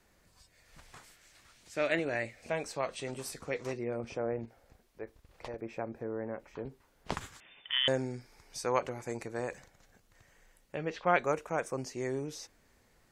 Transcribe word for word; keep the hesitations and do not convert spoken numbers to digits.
So anyway, thanks for watching. Just a quick video showing the Kirby shampoo in action. Um, so what do I think of it? Um, it's quite good, quite fun to use.